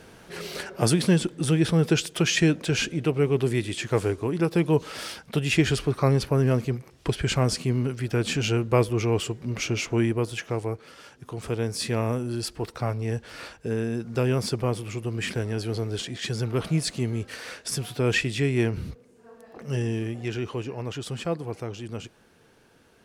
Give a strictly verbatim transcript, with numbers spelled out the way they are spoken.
A z drugiej strony, z drugiej strony też coś się też i dobrego dowiedzieć, ciekawego. I dlatego to dzisiejsze spotkanie z panem Jankiem Pospieszanskim widać, że bardzo dużo osób przyszło i bardzo ciekawa konferencja, spotkanie dające bardzo dużo do myślenia, związane też i z księdzem Blachnickim i z tym, co teraz się dzieje, jeżeli chodzi o naszych sąsiadów, a także i w naszych